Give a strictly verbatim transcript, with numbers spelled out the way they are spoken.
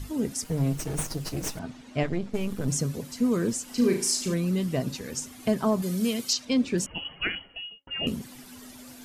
Full experiences to choose from. Everything from simple tours to extreme adventures, and all the niche interests.